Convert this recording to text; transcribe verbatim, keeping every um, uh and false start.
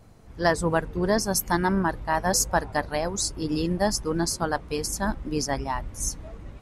Les obertures estan emmarcades per carreus i llindes d'una sola peça bisellats.